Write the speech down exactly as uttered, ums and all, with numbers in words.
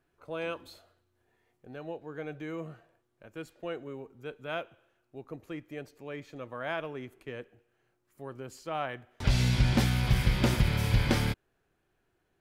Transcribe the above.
clamps. And then what we're going to do at this point, we will, th that will complete the installation of our add-a-leaf kit for this side.